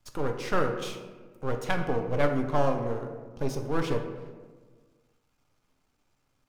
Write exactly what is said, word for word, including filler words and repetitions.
or a church or a temple, whatever you call your place of worship,